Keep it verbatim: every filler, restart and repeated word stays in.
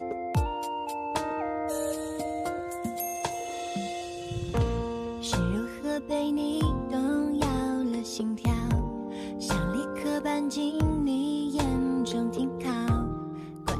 是如何被你动摇了心跳，想立刻搬进你眼中停靠，关